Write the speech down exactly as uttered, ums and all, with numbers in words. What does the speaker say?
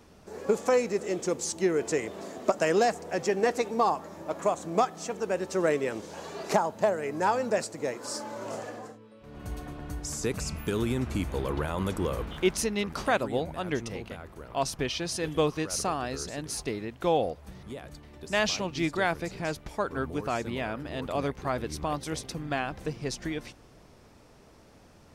who faded into obscurity, but they left a genetic mark across much of the Mediterranean. Cal Perry now investigates. Six billion people around the globe. It's an incredible undertaking, auspicious in both its size and stated goal. National Geographic has partnered with I B M and other private sponsors to map the history of